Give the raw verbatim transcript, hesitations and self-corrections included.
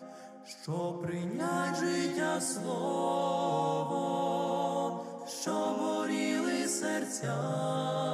Щоб прийнять життя слово, що боліли серця.